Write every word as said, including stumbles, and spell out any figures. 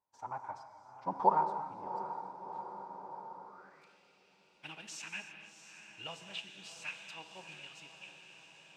صمد هست، چون پر از اون نیاز هست. بنابراین صمد لازمش میتونه صد تا بی نیازی باشه.